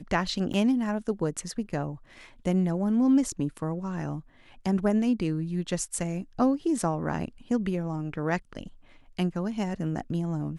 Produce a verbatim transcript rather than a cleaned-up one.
dashing in and out of the woods as we go. Then no one will miss me for a while. And when they do, you just say, 'Oh, he's all right. He'll be along directly,' and go ahead and let me alone."